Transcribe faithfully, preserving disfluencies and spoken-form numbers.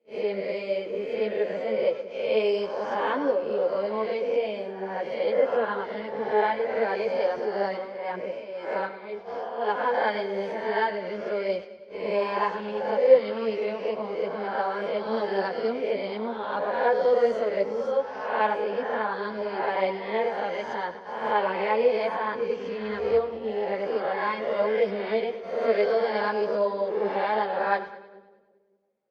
eh, grabando, y lo podemos ver en las diferentes programaciones culturales de la letra de la ciudad de Londres antes. La falta de necesidades dentro de, de las administraciones, ¿no? Y creo que, como te comentaba antes, es una obligación que tenemos a aportar todos esos recursos para seguir trabajando y para eliminar esas brechas salariales, esa discriminación y la desigualdad entre hombres y mujeres, sobre todo en el ámbito cultural laboral.